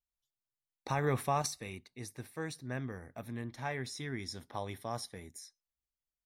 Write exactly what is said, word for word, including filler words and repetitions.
Pyrophosphate is the first member of an entire series of polyphosphates.